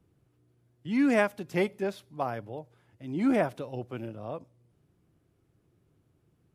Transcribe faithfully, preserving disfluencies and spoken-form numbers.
You have to take this Bible and you have to open it up